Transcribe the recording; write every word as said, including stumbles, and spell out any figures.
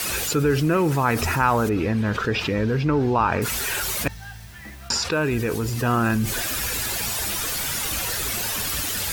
So there's no vitality in their Christianity. There's no life. And the study that was done